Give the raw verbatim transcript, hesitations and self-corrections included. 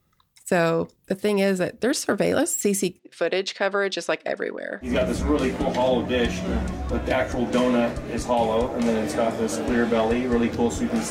So the thing is that there's surveillance, C C footage coverage is like everywhere. He's got this really cool hollow dish, but the actual donut is hollow, and then it's got this clear belly, really cool, so you can